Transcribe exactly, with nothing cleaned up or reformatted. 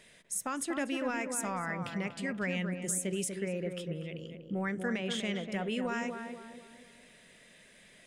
Sponsor W I X R and connect your brand with the city's creative community. More information at W I